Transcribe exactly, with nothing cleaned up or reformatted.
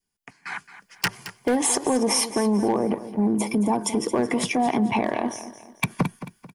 This was a springboard for him to conduct his orchestra in Paris.